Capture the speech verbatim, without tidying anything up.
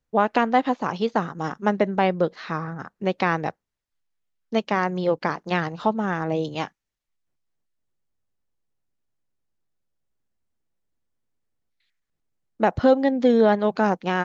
ว่าการได้ภาษาที่สามอ่ะมันเป็นใบเบิกทางอ่ะในการแบบในการมีโอกาสงานเข้ามาอะไรอย่างเงี้ยแบบเพิ่มเงินเดือนโอกาสงา